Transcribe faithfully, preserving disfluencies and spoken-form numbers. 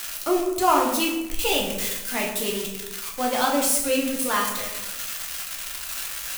"Oh, Dog, you pig!" cried Katy, while the others screamed with laughter.